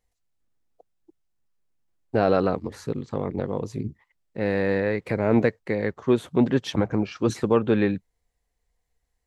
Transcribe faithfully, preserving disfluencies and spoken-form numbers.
لا لا لا، مارسيلو طبعا لاعب عظيم. آه كان عندك آه، كروس مودريتش، ما كانوش وصلوا برضو